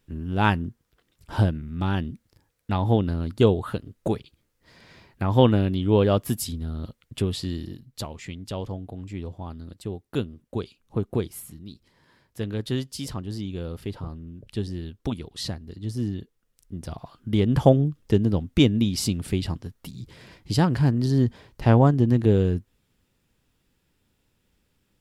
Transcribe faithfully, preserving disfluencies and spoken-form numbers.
烂、很慢，然后呢又很贵。然后呢，你如果要自己呢，就是找寻交通工具的话呢，就更贵，会贵死你。整个就是机场就是一个非常就是不友善的，就是你知道联通的那种便利性非常的低。你想想看，就是台湾的那个